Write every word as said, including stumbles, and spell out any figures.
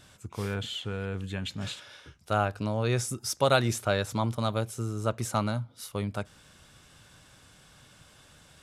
Cykujesz wdzięczność. Tak, no jest spora lista jest, mam to nawet zapisane w swoim tak